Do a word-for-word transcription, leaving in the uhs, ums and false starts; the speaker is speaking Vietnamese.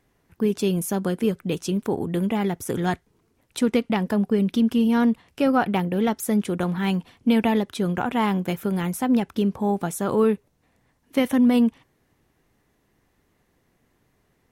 Quy trình so với việc để chính phủ đứng ra lập dự luật. Chủ tịch Đảng Cầm quyền Kim Ki-yeon kêu gọi Đảng đối lập Dân chủ đồng hành nêu ra lập trường rõ ràng về phương án sáp nhập Gimpo vào Seoul. Về phần mình,